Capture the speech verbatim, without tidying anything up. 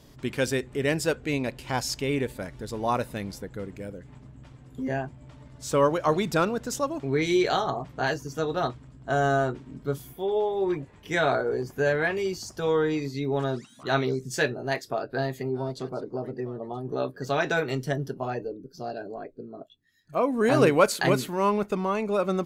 because it, it ends up being a cascade effect. There's a lot of things that go together. Yeah. So are we are we done with this level? We are. That is this level done. Uh, before we go, is there any stories you want to... I mean, we can save in the next part, but anything you want to talk about the Glover Demon or the Mind Glove? Because I don't intend to buy them, because I don't like them much. Oh, really? And, what's and, what's wrong with the Mind Glove and the